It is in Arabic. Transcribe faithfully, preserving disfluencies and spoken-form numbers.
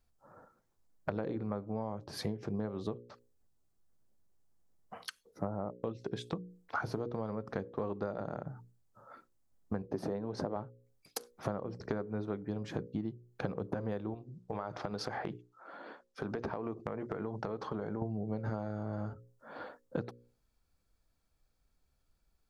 الاقي المجموع تسعين في المية بالظبط. فقلت قشطة. حاسبات ومعلومات كانت واخدة من تسعين وسبعة، فأنا قلت كده بنسبة كبيرة مش هتجيلي. كان قدامي علوم ومعهد فن صحي، في البيت حاولوا يقنعوني بعلوم، طب ادخل علوم ومنها